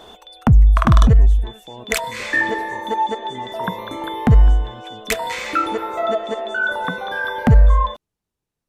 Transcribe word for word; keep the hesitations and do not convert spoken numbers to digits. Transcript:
battles were fought in the Not so long.